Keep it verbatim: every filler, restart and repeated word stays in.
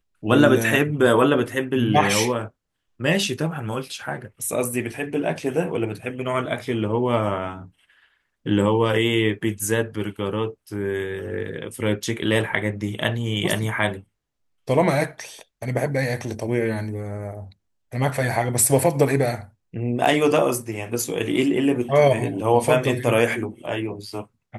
ولا ال- بتحب ولا بتحب اللي المحشي. هو. ماشي طبعا، ما قلتش حاجة، بس قصدي بتحب الأكل ده ولا بتحب نوع الأكل اللي هو اللي هو إيه، بيتزات، برجرات، آه، فرايد تشيك، اللي هي الحاجات دي، أنهي بص، أنهي حاجة؟ طالما اكل انا بحب اي اكل طبيعي يعني ب... انا معاك في اي حاجه، بس بفضل ايه بقى؟ مم، أيوه ده قصدي، يعني ده سؤالي، إيه اللي إيه اللي, بت... اه اللي هو فاهم بفضل أنت ايه؟ رايح له، أيوه بالظبط.